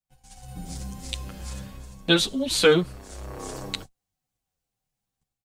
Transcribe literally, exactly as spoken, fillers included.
There's also